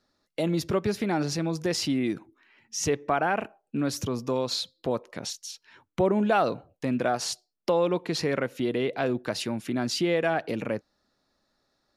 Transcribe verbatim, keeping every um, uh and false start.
En Mis Propias Finanzas hemos decidido separar nuestros dos podcasts. Por un lado, tendrás todo lo que se refiere a educación financiera, el reto